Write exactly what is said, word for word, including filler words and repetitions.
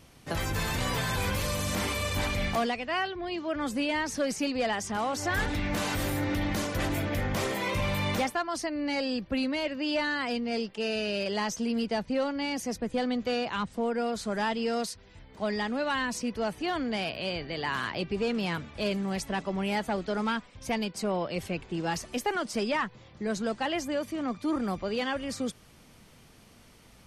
Hola, ¿qué tal? Muy buenos días, soy Silvia Lasaosa. Ya estamos en el primer día en el que las limitaciones, especialmente aforos, horarios, con la nueva situación de, de la epidemia en nuestra comunidad autónoma se han hecho efectivas. Esta noche ya los locales de ocio nocturno podían abrir sus